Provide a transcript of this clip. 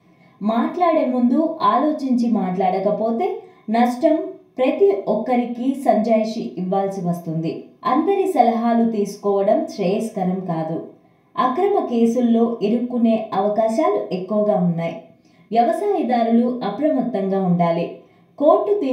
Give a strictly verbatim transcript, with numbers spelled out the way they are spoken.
మాట్లాడే ముందు ఆలోచించి మాట్లాడకపోతే నష్టం ప్రతి ఒక్కరికి సంజాయిషి ఇవ్వాల్సి వస్తుంది. అందరి సలహాలు తీసుకోవడం శ్రేయస్కరం కాదు. అక్రమ కేసుల్లో ఇరుక్కునే అవకాశాలు ఎక్కువగా ఉన్నాయి. వ్యవసాయదారులు అప్రమత్తంగా ఉండాలి. కోర్టు